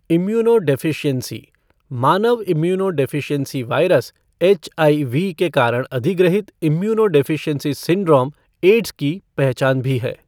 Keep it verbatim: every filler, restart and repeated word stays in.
Immunodeficiency मानव immunodeficiency virus HIV के कारण अधिग्रहित इम्यूनोडेफ़िशियेंसी सिंड्रोम एड्स की पहचान भी है।